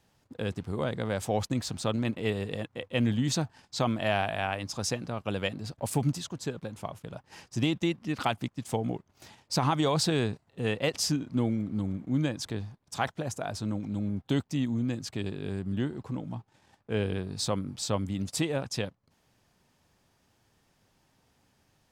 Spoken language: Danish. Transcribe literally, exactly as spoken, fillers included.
Det behøver ikke at være forskning som sådan, men øh, analyser, som er, er interessante og relevante, og få dem diskuteret blandt fagfæller. Så det, det, det er et ret vigtigt formål. Så har vi også øh, altid nogle, nogle udenlandske trækplaster, altså nogle, nogle dygtige udenlandske øh, miljøøkonomer, øh, som, som vi inviterer til at